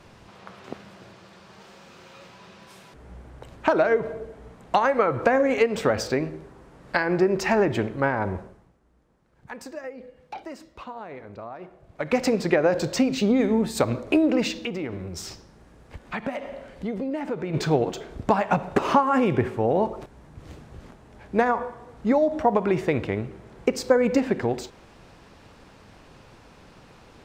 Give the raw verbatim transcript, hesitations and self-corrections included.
Hello, I'm a very interesting and intelligent man. And today, this pie and I are getting together to teach you some English idioms. I bet you've never been taught by a pie before. Now, you're probably thinking it's very difficult